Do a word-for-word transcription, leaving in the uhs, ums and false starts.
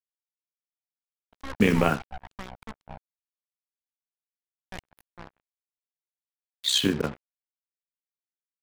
明白。是的。